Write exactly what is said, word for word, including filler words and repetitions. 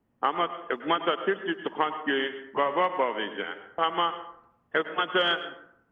اما حکومت ترکی سخن که بابا باویجه اما حکومت